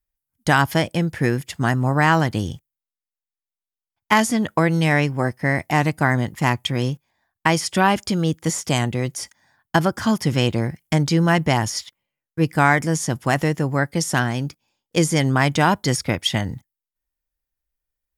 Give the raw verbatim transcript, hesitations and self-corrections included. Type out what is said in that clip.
DAFA improved my morality. As an ordinary worker at a garment factory, I strive to meet the standards of a cultivator and do my best, regardless of whether the work assigned is in my job description.